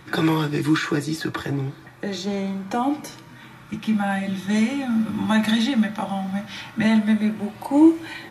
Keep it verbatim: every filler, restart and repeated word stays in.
Comment avez-vous choisi ce prénom? J'ai une tante qui m'a élevée, malgré j'ai mes parents, mais, mais elle m'aimait beaucoup.